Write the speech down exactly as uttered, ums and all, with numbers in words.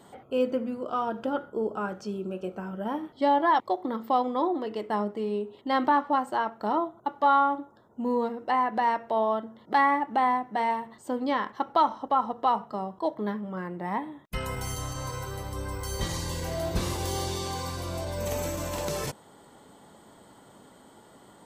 A W R dot org ไม่เกตาวระยอรับกกนาฟองโนไม่เกตาวตีนำบาพวาสอาบก็อปองมัวบาบาปอนบาบาบาสัญญาฮัปปอฮัปปอฮัปปอก็กกนางมานระ